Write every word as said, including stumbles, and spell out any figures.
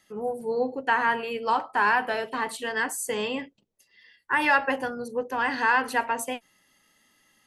O vulco tava ali lotado, aí eu tava tirando a senha. Aí eu apertando nos botões errados, já passei